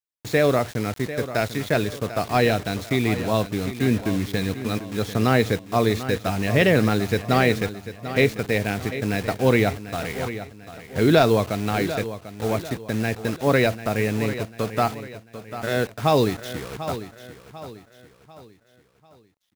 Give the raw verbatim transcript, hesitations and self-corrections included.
seurauksena sitten tämä sisällissota ajaa tämän Silid-valtion syntymisen, jossa naiset alistetaan ja hedelmälliset naiset, heistä tehdään sitten näitä orjattaria. Ja yläluokan naiset ovat sitten näiden orjattarien niin kuin, tota, äh, hallitsijoita.